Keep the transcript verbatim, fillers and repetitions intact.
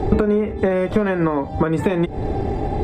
本当に、えー、去年の、まあ、にせんにじゅう